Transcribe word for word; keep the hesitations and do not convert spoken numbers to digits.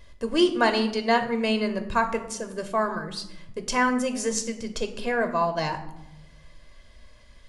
The wheat money did not remain in the pockets of the farmers. The towns existed to take care of all that.